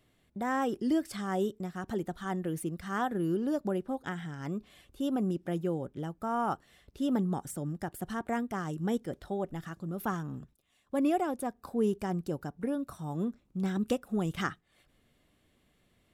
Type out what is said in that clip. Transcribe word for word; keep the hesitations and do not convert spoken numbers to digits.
ได้เลือกใช้นะคะผลิตภัณฑ์หรือสินค้าหรือเลือกบริโภคอาหารที่มันมีประโยชน์แล้วก็ที่มันเหมาะสมกับสภาพร่างกายไม่เกิดโทษนะคะคุณผู้ฟังวันนี้เราจะคุยกันเกี่ยวกับเรื่องของน้ำเก๊กฮวยค่ะ